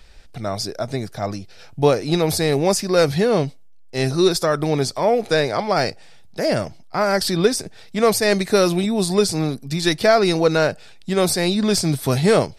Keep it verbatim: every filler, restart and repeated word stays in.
pronounce it. I think it's Kali. But you know what I'm saying? Once he left him and Hood started doing his own thing, I'm like, damn, I actually listen. You know what I'm saying? Because when you was listening to D J Khaled and whatnot, you know what I'm saying? You listened for him.